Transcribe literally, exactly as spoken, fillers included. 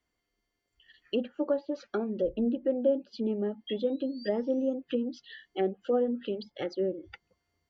It focuses on the independent cinema, presenting Brazilian films and foreign films as well.